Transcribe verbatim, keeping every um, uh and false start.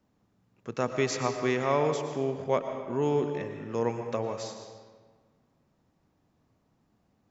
Pertapis Halfway House, Poh Huat Road and Lorong Tawas.